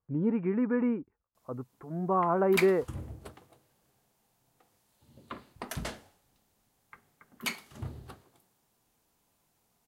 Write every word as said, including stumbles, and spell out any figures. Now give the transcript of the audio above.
ನೀರಿಗೆ ಇಳಿಬೇಡಿ, ಅದು ತುಂಬ ಆಳ ಇದೆ.